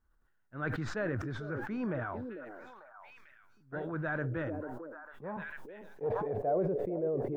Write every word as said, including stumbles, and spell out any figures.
And like you said, if this was a female, what would that have been? Yeah. If, if that was a female and people